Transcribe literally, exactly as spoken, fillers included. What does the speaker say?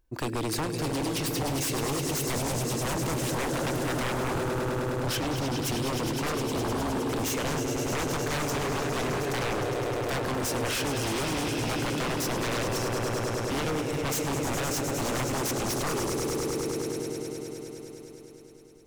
К горизонту величественной силуэты становится звездным флотом. Ушли тяжелые плоти и новые крейсера, это указывает на второй. Так он совершил деяние, на котором собирается. Первый и последний раз в европейской истории